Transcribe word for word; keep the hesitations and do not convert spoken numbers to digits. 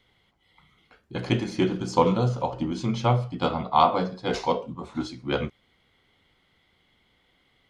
Er kritisierte besonders auch die Wissenschaft, die daran arbeitete, Gott überflüssig werden